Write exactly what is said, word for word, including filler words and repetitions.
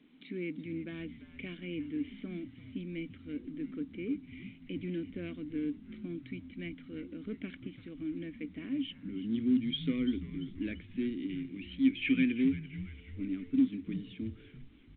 Tu es d'une base carrée de cent six mètres de côté et d'une hauteur de trente-huit mètres repartie sur neuf étages. Le niveau du sol, l'accès est aussi surélevé. On est un peu dans une position